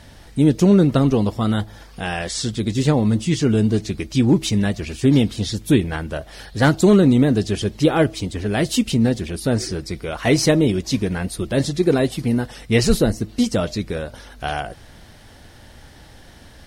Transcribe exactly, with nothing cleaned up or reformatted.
因为中轮当中的话呢，呃，是这个就像我们巨石轮的这个第五品呢，就是水面品是最难的。然后中轮里面的就是第二品，就是来去品呢，就是算是这个还下面有几个难处，但是这个来去品呢，也是算是比较这个呃。